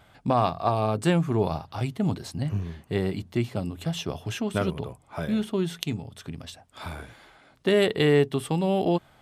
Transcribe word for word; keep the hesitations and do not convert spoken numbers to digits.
まあ、あ全フロア空いてもですね、うんえー、一定期間のキャッシュは保証するという、はい、そういうスキームを作りました、はい、で、えー、とその